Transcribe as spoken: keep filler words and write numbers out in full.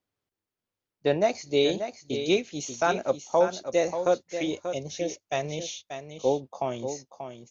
The next day, the next day he gave his he son gave a pouch that held three ancient Spanish gold coins.